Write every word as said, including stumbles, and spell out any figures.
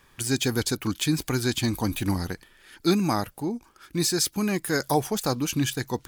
versetul cincisprezece în continuare. În Marcu ni se spune că au fost aduși niște copii